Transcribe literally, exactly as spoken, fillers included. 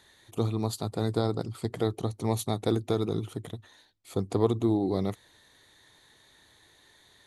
تروح المصنع تاني تعرض على الفكرة، تروح المصنع تالت تعرض على الفكرة. فانت برضو انا